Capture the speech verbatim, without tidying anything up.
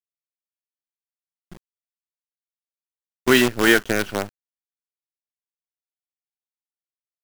Oui, oui, ok, je vois.